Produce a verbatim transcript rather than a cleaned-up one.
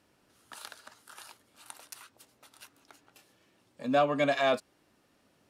And now we're going to add